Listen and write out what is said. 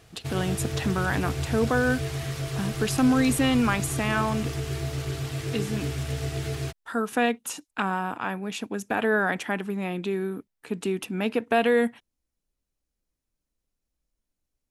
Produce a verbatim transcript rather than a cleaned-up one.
particularly in September and October. Uh, for some reason, my sound isn't perfect. Uh, I wish it was better. I tried everything I do could do to make it better.